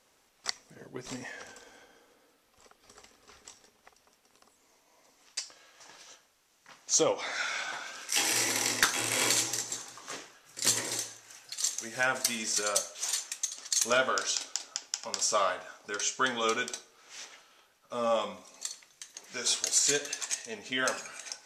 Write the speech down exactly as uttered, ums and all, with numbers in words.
Bear with me. So, we have these uh, levers on the side. They're spring loaded. Um, this will sit in here. I'm